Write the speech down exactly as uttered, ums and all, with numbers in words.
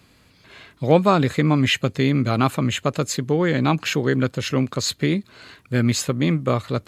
רוב ההליכים המשפטיים בענף המשפט הציבורי אינם קשורים לתשלום כספי, והם מסתיימים בהחלטה